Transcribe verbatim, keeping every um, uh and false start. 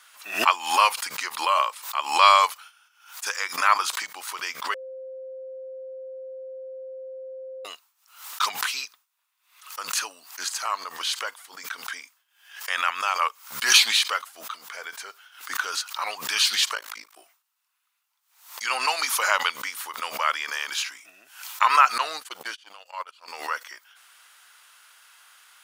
I love to give love. I love to acknowledge people for their great. Compete until it's time to respectfully compete. And I'm not a disrespectful competitor because I don't disrespect people. You don't know me for having beef with nobody in the industry. Mm-hmm. I'm not known for dissing no artists on no record.